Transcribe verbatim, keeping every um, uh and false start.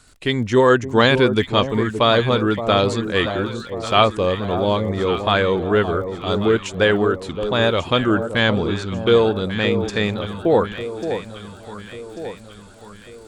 King George granted the company five hundred thousand acres south of and along the Ohio River, on which they were to plant a hundred families and build and maintain a fort.